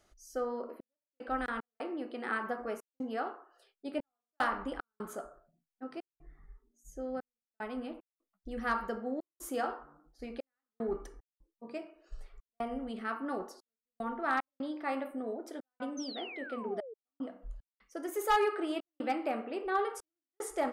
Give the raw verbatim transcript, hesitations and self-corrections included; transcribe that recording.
So if you click on underline, you can add the question here. You can also add the answer. Okay. So I'm adding it. You have the booths here. So you can add booth. Okay. Then we have notes. If you want to add any kind of notes regarding the event, you can do that here. So this is how you create an event template. Now let's use this template